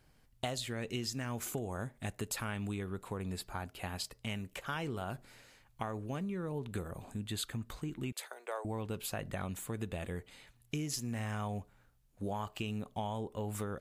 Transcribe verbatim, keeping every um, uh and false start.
Ezra is now four at the time we are recording this podcast, and Kyla, our one-year-old girl who just completely turned our world upside down for the better, is now walking all over